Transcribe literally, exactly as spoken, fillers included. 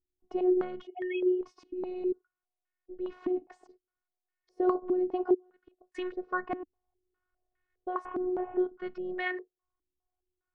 damage really needs to be fixed. So I think a lot of people seem to forget. Last one, the demon.